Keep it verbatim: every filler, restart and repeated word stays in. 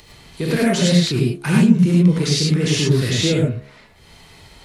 Y otra cosa es que hay un tiempo que es siempre sucesión,